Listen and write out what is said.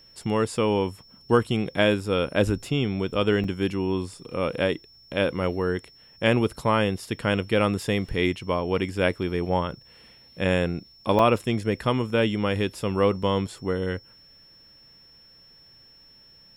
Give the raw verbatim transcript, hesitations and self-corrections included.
It's more so of working as a as a team with other individuals uh, at at my work and with clients to kind of get on the same page about what exactly they want. And a lot of things may come of that. You might hit some road bumps where